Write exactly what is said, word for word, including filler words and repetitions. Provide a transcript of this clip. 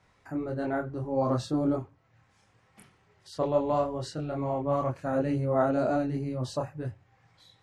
محمدا عبده ورسوله صلى الله وسلم وبارك عليه وعلى آله وصحبه